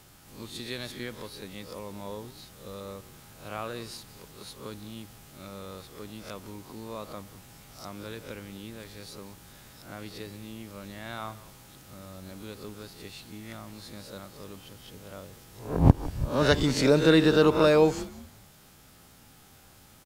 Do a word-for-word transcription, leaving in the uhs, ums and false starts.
Určitě nesmíme podcenit Olomouc. Hráli spodní, spodní tabulku a tam, tam byli první, takže jsou na vítězné vlně a nebude to vůbec těžký a musíme se na to dobře připravit. No, s jakým cílem tedy jdete do playoff?